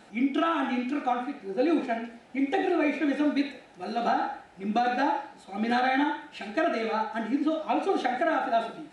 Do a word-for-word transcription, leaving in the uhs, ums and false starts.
intra and inter-conflict resolution, integral Vaishnavism with Vallabha, Nimbarda, Swaminarayana, Shankaradeva, and also Shankara philosophy.